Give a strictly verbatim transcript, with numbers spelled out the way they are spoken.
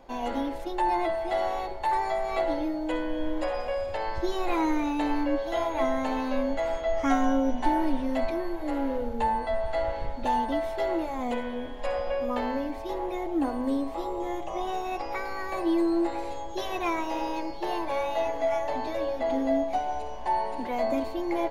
Daddy finger, where are you? Here I am, here I am. How do you do? Daddy finger, mommy finger, mommy finger, where are you? Here I am, here I am. How do you do? Brother finger,